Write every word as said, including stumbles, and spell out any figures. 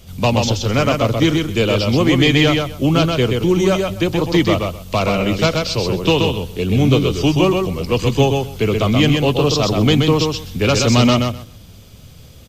Vamos a estrenar a partir de las nueve y media una tertulia deportiva para analizar sobre todo el mundo del fútbol, como es lógico, pero también otros argumentos de la semana